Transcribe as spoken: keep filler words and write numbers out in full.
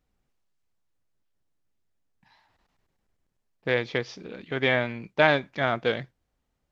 对，确实有点，但嗯，对，